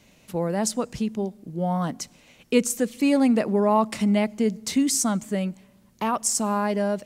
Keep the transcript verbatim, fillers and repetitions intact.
For that's what people want. It's the feeling that we're all connected to something outside of